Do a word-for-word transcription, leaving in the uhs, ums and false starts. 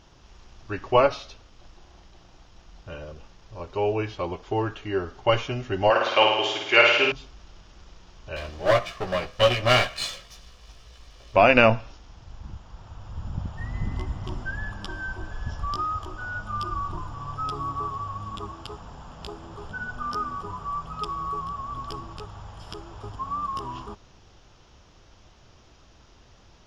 request. And like always, I look forward to your questions, remarks, helpful suggestions, and watch for my buddy Max. Bye now.